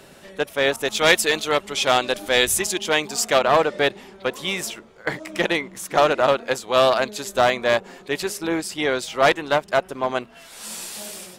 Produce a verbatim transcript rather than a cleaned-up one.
That fails. They try to interrupt Roshan. That fails. Sisu trying to scout out a bit, but he's getting scouted out as well and just dying there. They just lose heroes right and left at the moment.